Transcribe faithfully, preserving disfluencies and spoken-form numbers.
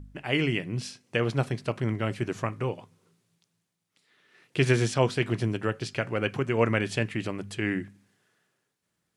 Aliens, there was nothing stopping them going through the front door. Because there's this whole sequence in the director's cut where they put the automated sentries on the two